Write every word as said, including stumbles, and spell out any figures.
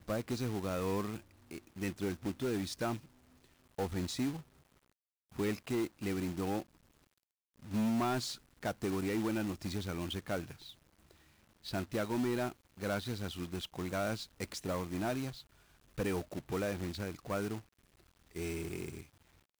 para que ese jugador, eh, dentro del punto de vista ofensivo, fue el que le brindó más categoría y buenas noticias al Once Caldas. Santiago Mera, gracias a sus descolgadas extraordinarias, preocupó la defensa del cuadro, eh,